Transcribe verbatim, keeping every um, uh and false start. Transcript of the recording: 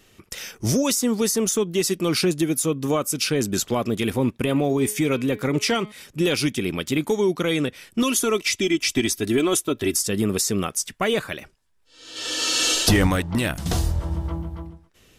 восемь восемьсот десять ноль шесть девятьсот двадцать шесть, бесплатный телефон прямого эфира для крымчан, для жителей материковой Украины, ноль сорок четыре четыреста девяносто тридцать один восемнадцать. Поехали! Тема дня.